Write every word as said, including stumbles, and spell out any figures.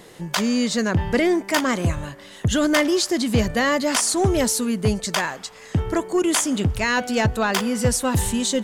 Indígena branca amarela, jornalista de verdade, assume a sua identidade. Procure o sindicato e atualize a sua ficha